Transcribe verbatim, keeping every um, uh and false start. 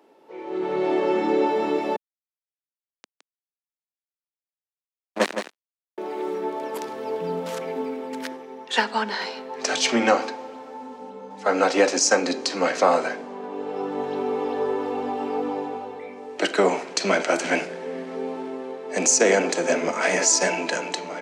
Rabboni. Touch me not, for I am not yet ascended to my Father. But go to my brethren, and say unto them, I ascend unto my